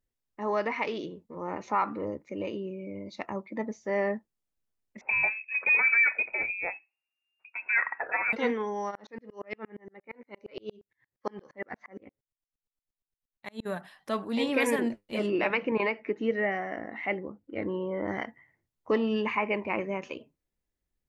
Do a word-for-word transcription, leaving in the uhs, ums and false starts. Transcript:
هو ده حقيقي، هو صعب تلاقي شقة وكده، بس بس فكرة انه عشان تبقى قريبة من المكان فهتلاقي فندق هيبقى اسهل يعني. ايوه، طب قولي لي يمكن مثلا ال... الاماكن هناك كتير آه، حلوة يعني، آه، كل حاجة انت عايزاها هتلاقيها.